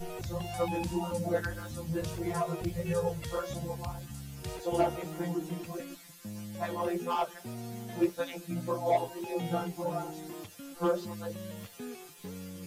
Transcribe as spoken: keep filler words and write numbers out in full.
Some come into awareness of this reality in your own personal life. So let me pray with you, please. Heavenly Father, we thank you for all that you've done for us personally.